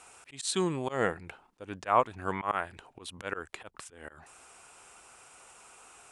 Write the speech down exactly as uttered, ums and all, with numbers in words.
He soon learned that a doubt in her mind was better kept there.